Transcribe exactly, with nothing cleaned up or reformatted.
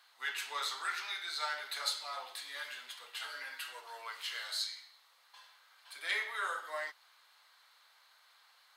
which was originally designed to test Model T engines but turned into a rolling chassis. Today we are going